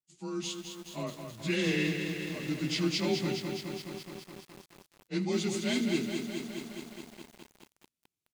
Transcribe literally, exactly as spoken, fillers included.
First uh, day that the church opened and was offended